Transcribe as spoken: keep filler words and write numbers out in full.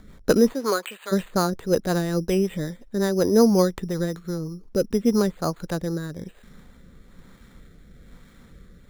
But Missus Montresor saw to it that I obeyed her, and I went no more to the Red Room, but busied myself with other matters.